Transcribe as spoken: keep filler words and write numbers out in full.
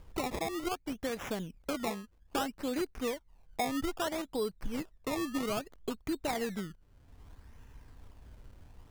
ক্যাসান্ড্রা Pietersen এবং তার চরিত্র অন্ধকারের কর্ত্রী এলভিরার একটি প্যারোডি।